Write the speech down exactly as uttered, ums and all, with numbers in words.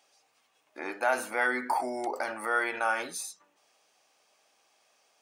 That's very cool and very nice.